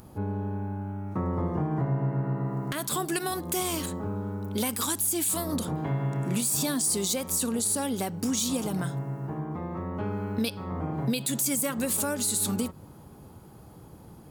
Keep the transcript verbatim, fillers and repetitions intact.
Un tremblement de terre! La grotte s'effondre. Lucien se jette sur le sol, la bougie à la main. Mais, mais toutes ces herbes folles, ce sont des...